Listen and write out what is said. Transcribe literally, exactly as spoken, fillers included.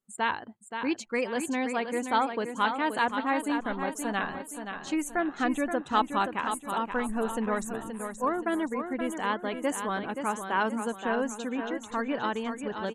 Sad. Sad. Reach great Reach listeners great like listeners yourself like with yourself podcast with advertising podcast from Libsyn Ads. Choose from hundreds of top podcasts offering host endorsements, or run a reproduced ad like this one across thousands of shows to reach your target audience with Libsyn.